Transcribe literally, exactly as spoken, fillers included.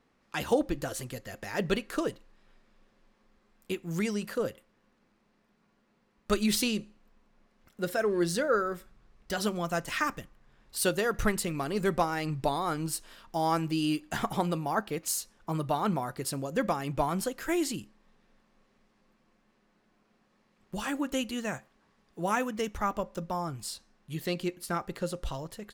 I hope it doesn't get that bad, but it could. It really could. But you see, the Federal Reserve doesn't want that to happen. So they're printing money, they're buying bonds on the on the markets, on the bond markets, and what they're buying bonds like crazy. Why would they do that? Why would they prop up the bonds? You think it's not because of politics?